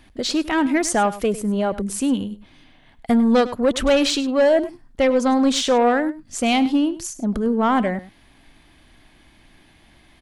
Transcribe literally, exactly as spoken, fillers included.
but she found herself facing the open sea, and look which way she would, there was only shore, sand heaps, and blue water.